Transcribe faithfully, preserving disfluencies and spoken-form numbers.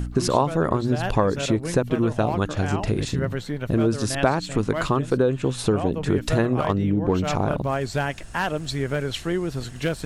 This offer on his part she accepted without much hesitation, and was dispatched with a confidential servant to attend on the newborn child. By Zach Adams, the event is free with a suggested